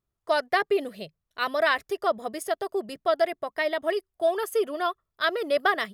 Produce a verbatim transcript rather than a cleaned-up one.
କଦାପି ନୁହେଁ! ଆମର ଆର୍ଥିକ ଭବିଷ୍ୟତକୁ ବିପଦରେ ପକାଇଲା ଭଳି କୌଣସି ଋଣ ଆମେ ନେବା ନାହିଁ।